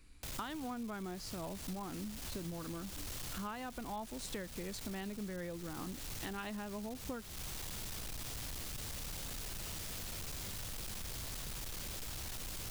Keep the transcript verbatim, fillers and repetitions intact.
I'm one by myself, one, said Mortimer, high up an awful staircase commanding a burial ground, and I have a whole clerk...